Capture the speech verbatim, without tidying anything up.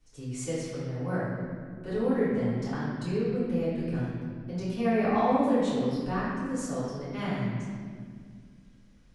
desist from their work, but ordered them to undo what they had begun and to carry all their jewels back to the Sultan and